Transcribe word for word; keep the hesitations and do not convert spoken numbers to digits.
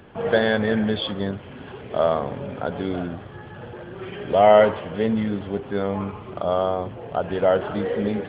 fan in Michigan. Um, I do large venues with them. Uh, I did Arts Beats Meets